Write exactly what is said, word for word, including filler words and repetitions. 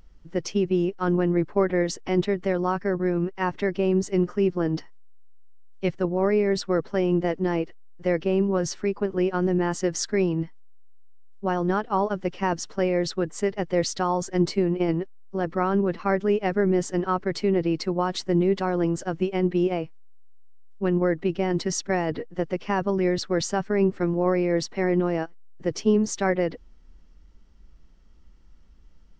the T V on when reporters entered their locker room after games in Cleveland. If the Warriors were playing that night, their game was frequently on the massive screen. While not all of the Cavs players would sit at their stalls and tune in, LeBron would hardly ever miss an opportunity to watch the new darlings of the N B A. When word began to spread that the Cavaliers were suffering from Warriors paranoia, the team started